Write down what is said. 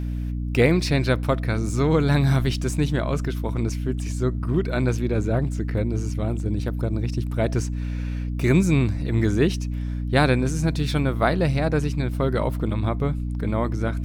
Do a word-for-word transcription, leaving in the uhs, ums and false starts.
Game Changer Podcast, so lange habe ich das nicht mehr ausgesprochen. Das fühlt sich so gut an, das wieder sagen zu können. Das ist Wahnsinn. Ich habe gerade ein richtig breites Grinsen im Gesicht. Ja, denn es ist natürlich schon eine Weile her, dass ich eine Folge aufgenommen habe. Genauer gesagt